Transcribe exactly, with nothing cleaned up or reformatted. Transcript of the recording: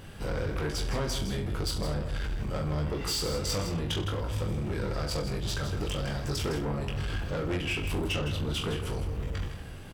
a great surprise for me, because my uh, my books uh, suddenly took off, and we, uh, I suddenly discovered that I had this very wide uh, readership, for which I was most grateful.